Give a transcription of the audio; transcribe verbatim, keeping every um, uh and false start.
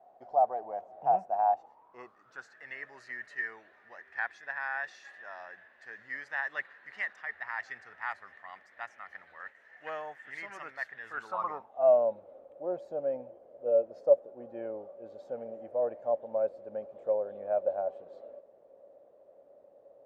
you collaborate with, pass mm-hmm. the hash. It just enables you to what capture the hash, uh, to use that. Like you can't type the hash into the password prompt. That's not going to work. Well, for you need some, some of the, mechanism for to some log of the, um, we're assuming the the stuff that we do is assuming that you've already compromised the domain controller and you have the hashes.